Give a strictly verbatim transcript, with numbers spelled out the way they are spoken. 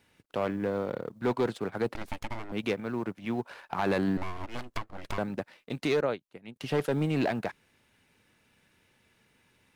بتوع البلوجرز والحاجات اللي فاتوا لما يجي يعملوا ريفيو على المنتج والكلام ده. انت ايه رايك؟ يعني انت شايفه مين اللي انجح؟